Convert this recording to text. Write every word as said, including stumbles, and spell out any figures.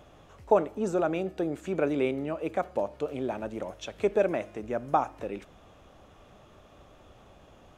con isolamento in fibra di legno e cappotto in lana di roccia, che permette di abbattere il